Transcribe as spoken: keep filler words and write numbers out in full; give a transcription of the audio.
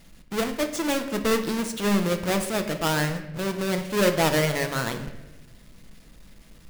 The effort to make the big east room look less like a barn made Nan feel better in her mind.